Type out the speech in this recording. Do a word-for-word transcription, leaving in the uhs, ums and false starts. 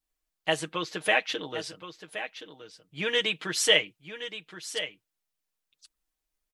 as opposed to factionalism. As opposed to factionalism. Unity per se. Unity per se.